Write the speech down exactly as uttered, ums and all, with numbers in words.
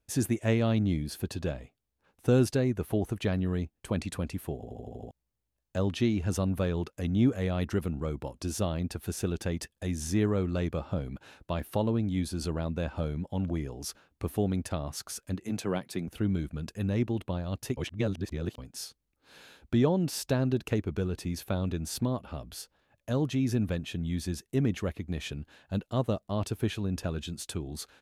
This is the A I news for today, Thursday, the fourth of January, twenty twenty-four. L G has unveiled a new A I-driven robot designed to facilitate a zero-labor home by following users around their home on wheels, performing tasks and interacting through movement enabled by artificial intelligence. Beyond standard capabilities found in smart hubs, L G's invention uses image recognition and other artificial intelligence tools